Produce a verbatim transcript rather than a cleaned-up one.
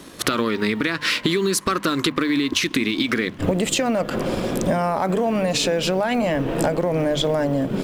второго ноября юные спартанки провели четыре игры. У девчонок огромнейшее желание, огромное желание